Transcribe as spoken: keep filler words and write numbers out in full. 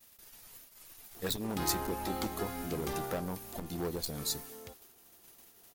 Es un municipio típico del Altiplano Cundiboyacense.